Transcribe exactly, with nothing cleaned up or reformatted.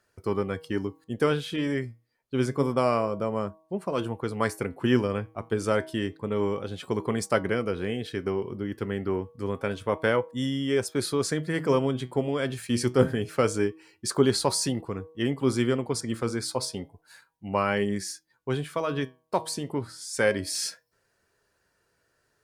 toda naquilo. Então a gente... De vez em quando dá, dá uma... Vamos falar de uma coisa mais tranquila, né? Apesar que quando a gente colocou no Instagram da gente do, do, e também do, do Lanterna de Papel, e as pessoas sempre reclamam de como é difícil também fazer, escolher só cinco, né? Eu, inclusive, eu não consegui fazer só cinco. Mas hoje a gente fala de top cinco séries.